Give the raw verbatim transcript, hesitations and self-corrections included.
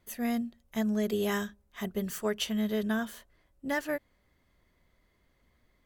Catherine and Lydia had been fortunate enough never